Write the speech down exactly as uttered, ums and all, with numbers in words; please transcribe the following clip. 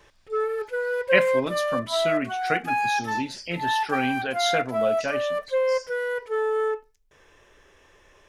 Effluents from sewage treatment facilities enter streams at several locations.